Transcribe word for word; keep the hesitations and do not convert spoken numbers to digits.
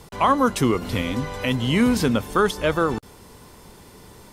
Armor to obtain and use in the first ever